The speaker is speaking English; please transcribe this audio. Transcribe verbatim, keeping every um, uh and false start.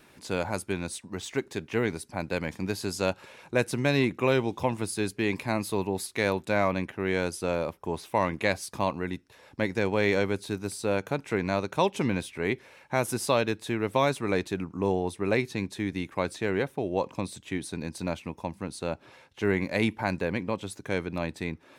Uh, has been restricted during this pandemic, and this has uh, led to many global conferences being cancelled or scaled down in Korea as, uh, of course, foreign guests can't really make their way over to this uh, country. Now, the Culture Ministry has decided to revise related laws relating to the criteria for what constitutes an international conference uh, during a pandemic, not just the COVID nineteen